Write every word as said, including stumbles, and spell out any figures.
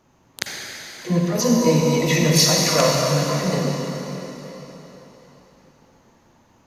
In the present day, the addition of Site twelve on the